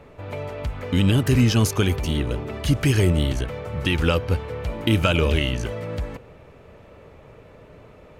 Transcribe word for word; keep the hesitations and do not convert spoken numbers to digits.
Une intelligence collective qui pérennise, développe et valorise.